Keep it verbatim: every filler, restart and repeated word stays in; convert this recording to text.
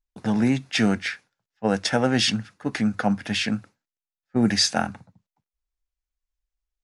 the lead judge for the television cooking competition Foodistan.